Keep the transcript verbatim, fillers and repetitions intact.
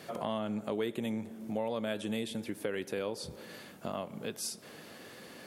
on awakening moral imagination through fairy tales. Um, it's